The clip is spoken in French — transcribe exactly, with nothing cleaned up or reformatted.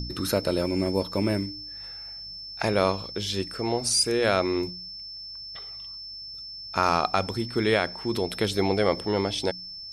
Et tout ça, t'as l'air d'en avoir quand même. Alors, j'ai commencé à, à, à bricoler, à coudre. En tout cas, j'ai demandé ma première machine à